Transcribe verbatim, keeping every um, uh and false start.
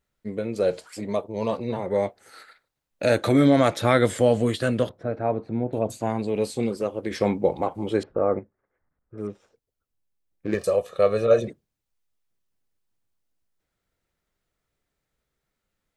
bin seit sieben, acht Monaten, aber äh, kommen immer mal Tage vor, wo ich dann doch Zeit habe zum Motorradfahren. So, das ist so eine Sache, die schon Bock macht, muss ich sagen. Das will jetzt Aufgabe. Weiß ich,